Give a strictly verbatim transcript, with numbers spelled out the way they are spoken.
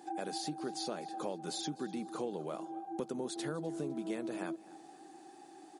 at a secret site called the Super Deep Kola Well. But the most terrible thing began to happen.